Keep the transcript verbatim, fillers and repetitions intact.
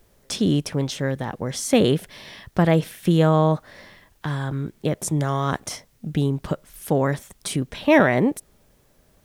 T to ensure that we're safe, but I feel um, it's not being put forth to parents